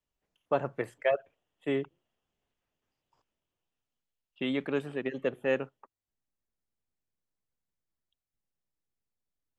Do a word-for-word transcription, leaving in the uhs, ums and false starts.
para pescar. Sí, sí, yo creo que ese sería el tercero.